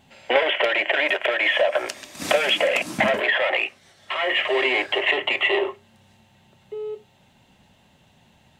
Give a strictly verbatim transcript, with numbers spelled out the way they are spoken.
Lows thirty-three to thirty-seven. Thursday, partly sunny. Highs forty-eight to fifty-two.